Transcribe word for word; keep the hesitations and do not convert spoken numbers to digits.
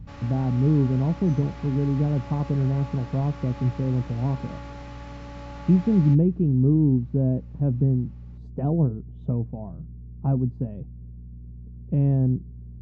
a bad move. And also, don't forget, he got a top international prospect in Salen Talaka. He's going to be making moves that have been stellar so far, I would say. And